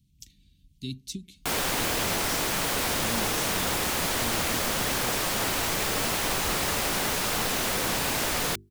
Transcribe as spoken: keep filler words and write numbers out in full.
They took